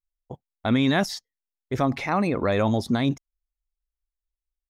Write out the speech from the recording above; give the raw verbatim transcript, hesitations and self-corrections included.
I mean, that's, if I'm counting it right, almost nineteen